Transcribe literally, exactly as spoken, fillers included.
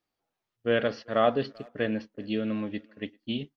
Вираз радості при несподіваному відкритті